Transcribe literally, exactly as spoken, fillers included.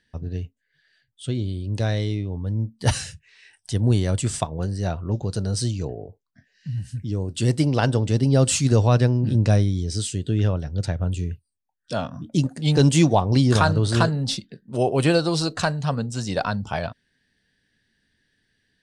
对不对？所以应该我们节目也要去访问一下，如果真的是有有决定蓝总决定要去的话，这样应该也是随队要两个裁判去。啊，应根据往例嘛，都是看我我觉得都是看他们自己的安排啦。